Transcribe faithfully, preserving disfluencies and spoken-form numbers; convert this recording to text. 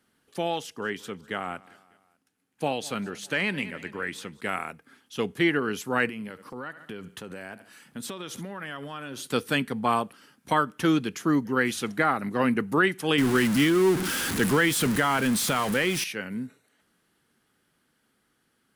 false grace of God, false understanding of the grace of God. So Peter is writing a corrective to that. And so this morning I want us to think about part two, the true grace of God. I'm going to briefly review the grace of God in salvation.